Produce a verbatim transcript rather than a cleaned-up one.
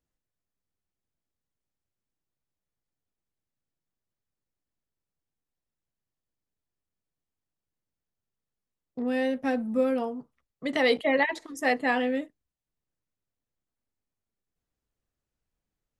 Ouais, pas de bol, hein. Mais t'avais quel âge quand ça t'est arrivé?